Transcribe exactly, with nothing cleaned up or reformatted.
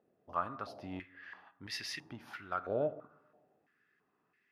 rein, dass die Mississippi-Flagge